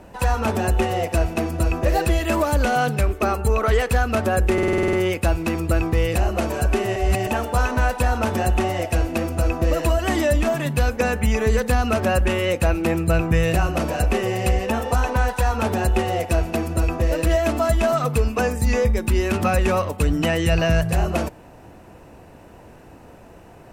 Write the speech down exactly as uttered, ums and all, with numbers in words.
Bayo kunya yala